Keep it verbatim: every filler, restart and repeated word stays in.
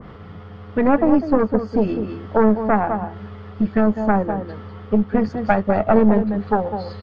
Whenever he saw the sea, or a fire, he fell silent, impressed by their elemental force.